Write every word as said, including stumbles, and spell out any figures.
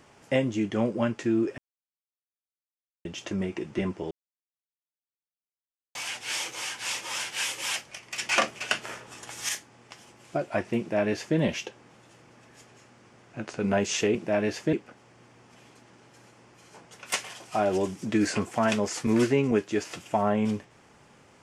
and you don't want to to make a dimple. But I think that is finished. That's a nice shape. That is finished. I will do some final smoothing with just a fine